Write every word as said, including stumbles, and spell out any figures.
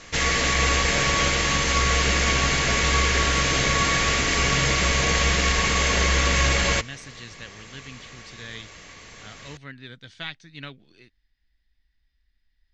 Messages that we're living through today, uh, over the, the fact that, you know, it,